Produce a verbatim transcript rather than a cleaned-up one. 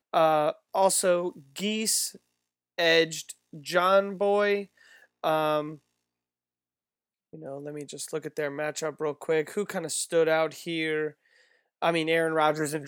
Uh, also, Geese edged John Boy. Um, you know, let me just look at their matchup real quick. Who kind of stood out here? I mean, Aaron Rodgers and